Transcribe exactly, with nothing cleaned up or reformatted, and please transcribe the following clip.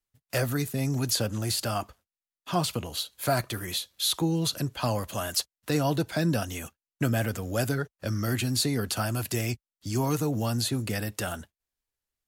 everything would suddenly stop. Hospitals, factories, schools, and power plants, they all depend on you. No matter the weather, emergency, or time of day, you're the ones who get it done.